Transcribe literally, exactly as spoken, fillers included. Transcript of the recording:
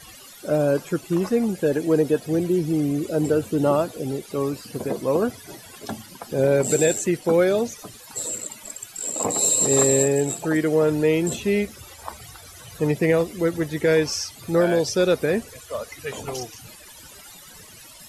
uh, trapezing that it, when it gets windy he undoes the knot and it goes a bit lower. Uh, Benetzi foils and three to one main sheet. Anything else? What would you guys normal uh, setup, eh? It's got a traditional